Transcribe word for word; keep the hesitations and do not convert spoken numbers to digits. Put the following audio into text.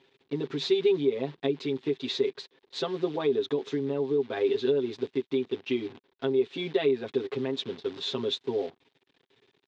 In the preceding year, eighteen fifty-six, some of the whalers got through Melville Bay as early as the fifteenth of June, only a few days after the commencement of the summer's thaw.